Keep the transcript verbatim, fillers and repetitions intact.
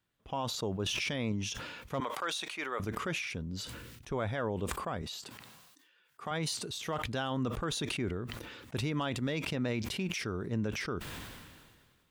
Apostle was changed from a persecutor of the Christians to a herald of Christ. Christ struck down the persecutor that he might make him a teacher in the church.